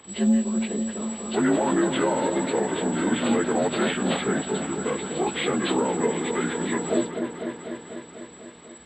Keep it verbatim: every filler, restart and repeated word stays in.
Well, you want a new job in television news, you make an audition tape of your best work, send it around other stations, and hope